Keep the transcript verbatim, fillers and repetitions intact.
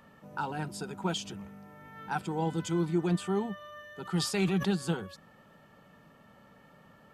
I'll answer the question. After all the two of you went through, the Crusader deserves